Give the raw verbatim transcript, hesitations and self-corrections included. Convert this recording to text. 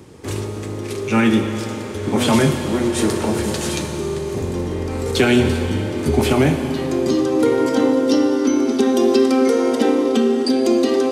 Jean-Élie, vous confirmez? Oui, monsieur, je confirme. Thierry, vous confirmez?